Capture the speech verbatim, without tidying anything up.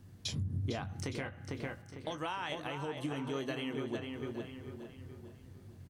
Yeah, take care. Take care. Take care. All right. I hope you enjoyed that interview with